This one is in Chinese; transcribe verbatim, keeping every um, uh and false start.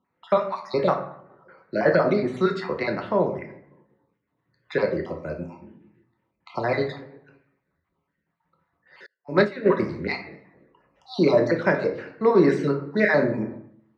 穿过街道，来到丽思酒店的后面。这里的门开着，我们进入里面，眼睛看见路易斯便